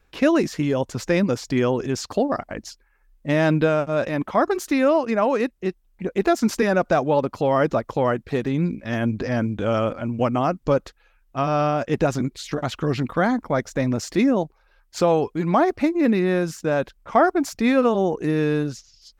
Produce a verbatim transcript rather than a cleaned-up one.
Achilles heel to stainless steel is chlorides. And uh, and carbon steel, you know, it it it doesn't stand up that well to chlorides, like chloride pitting and and uh, and whatnot, but uh, it doesn't stress corrosion crack like stainless steel. So in my opinion is that carbon steel is